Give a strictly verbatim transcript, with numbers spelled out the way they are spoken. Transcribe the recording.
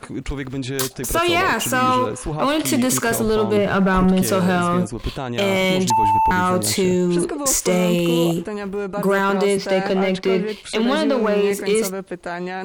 człowiek będzie tutaj so, pracował, yeah, so słuchawki, I wanted to discuss a little bit about mental health pytania, and how to stay grounded, stay connected. And one of the ways is